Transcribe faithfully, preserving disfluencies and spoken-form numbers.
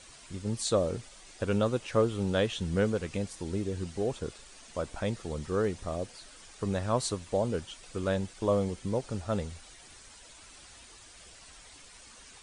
Even so, had another chosen nation murmured against the leader who brought it, by painful and dreary paths, from the house of bondage to the land flowing with milk and honey,